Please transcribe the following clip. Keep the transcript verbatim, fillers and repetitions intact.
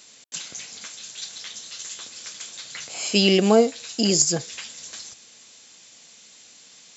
фильмы из